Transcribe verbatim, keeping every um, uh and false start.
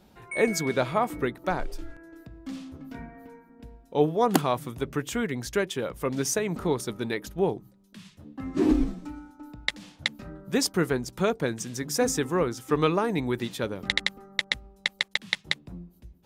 ends with a half-brick bat, or one half of the protruding stretcher from the same course of the next wall. This prevents perpends in successive rows from aligning with each other.